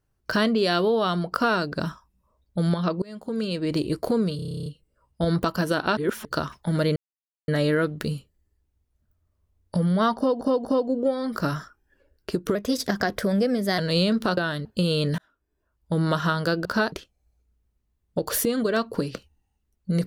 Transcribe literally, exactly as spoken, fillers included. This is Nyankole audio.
kandi yaaba owa mukaaga omu mwaka gw'enkumi ibiri ikumi omu mpaka za Afrika omuri Nairobi. Omu mwaka ogu ogu gwonka Kiprotich akatunga emizaano y'empaka ena omu mahanga g'akandi. Okusingura kwe